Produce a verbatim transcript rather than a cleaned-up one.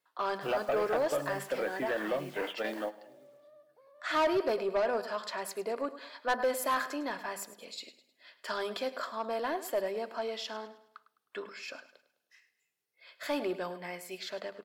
آنها درست از کنار هری رد شدند. هری به دیوار اتاق چسبیده بود و به سختی نفس می‌کشید تا اینکه کاملا صدای پایشان دور شد. خیلی به اون نزدیک شده بود